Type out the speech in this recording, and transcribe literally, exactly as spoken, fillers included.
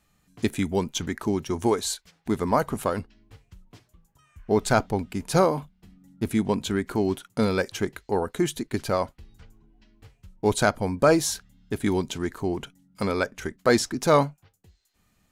If you want to record your voice with a microphone, or tap on guitar if you want to record an electric or acoustic guitar, or tap on bass if you want to record an electric bass guitar,